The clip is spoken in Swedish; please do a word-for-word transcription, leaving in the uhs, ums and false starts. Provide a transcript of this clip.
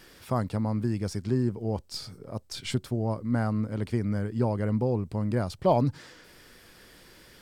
fan kan man viga sitt liv åt att tjugotvå män eller kvinnor jagar en boll på en gräsplan?